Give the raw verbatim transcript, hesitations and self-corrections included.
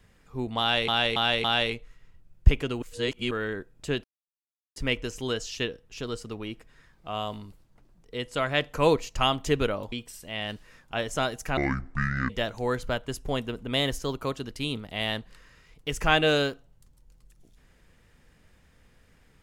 who my my my, my pick of the week for to to make this list shit shit list of the week. Um, it's our head coach Tom Thibodeau. Weeks and uh, it's not it's kind of a dead horse, but at this point, the the man is still the coach of the team, and it's kind of